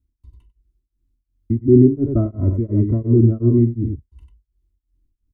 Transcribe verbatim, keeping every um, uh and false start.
ìpele mẹ́ta àti àyíká olómi aró méjì.